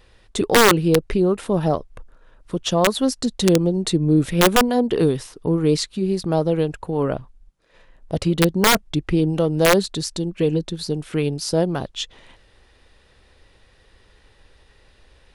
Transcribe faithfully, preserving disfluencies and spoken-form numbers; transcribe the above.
To all he appealed for help, for Charles was determined to move heaven and earth or rescue his mother and Cora. But he did not depend on those distant relatives and friends so much